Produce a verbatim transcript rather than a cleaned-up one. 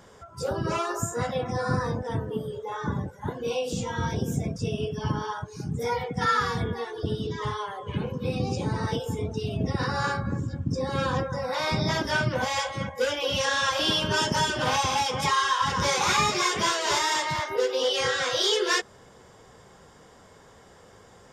जो सरकार का मिलाद हमेशा ही सजेगा, सरकार का मिलाद हमेशा ही सजेगा। चाहत है लगम है दुनिया ही मगम है, चाहत है लगम है दुनिया ही मगम।